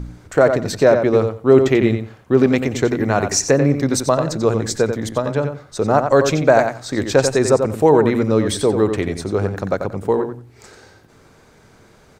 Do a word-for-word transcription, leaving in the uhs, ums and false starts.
tracking the scapula, rotating, really making sure that you're not extending through the spine. So go ahead and extend through your spine, John. So not arching back, so your chest stays up and forward even though you're still rotating. So go ahead and come back up and forward.